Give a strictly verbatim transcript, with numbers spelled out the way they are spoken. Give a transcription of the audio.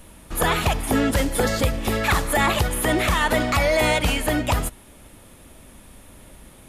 Hexen sind so schick, Harzer Hexen haben alle diesen ganz